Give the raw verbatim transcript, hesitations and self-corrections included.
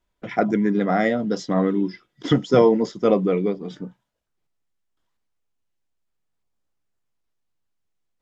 حد من اللي معايا بس ما عملوش بسبب ونص ثلاث درجات اصلا.